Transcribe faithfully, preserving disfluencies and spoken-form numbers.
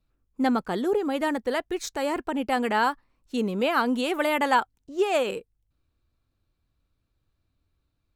நம்ம கல்லூரி மைதானத்துல பிட்ச் தயார் பண்ணிட்டாங்கடா. இனிமே அங்கேயே விளையாடலாம். யே!